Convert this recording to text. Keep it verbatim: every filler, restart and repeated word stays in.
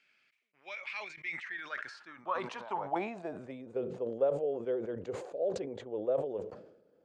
What, how is he being treated like a student? Well, it's just the way that the, the, the level, they're, they're defaulting to a level of